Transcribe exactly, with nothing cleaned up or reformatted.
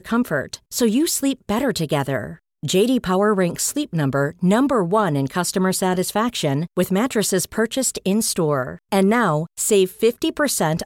comfort, so you sleep better together. J D Power ranks Sleep Number number one in customer satisfaction with mattresses purchased in-store. And now, save fifty percent